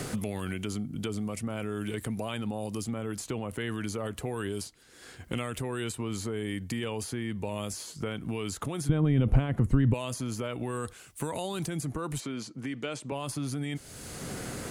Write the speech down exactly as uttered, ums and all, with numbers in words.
Born, it doesn't it doesn't much matter. I combine them all, it doesn't matter. It's still my favorite is Artorias. And Artorias was a D L C boss that was coincidentally in a pack of three bosses that were, for all intents and purposes, the best bosses in the